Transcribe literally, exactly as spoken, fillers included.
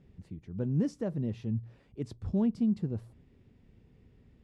future. But in this definition, it's pointing to the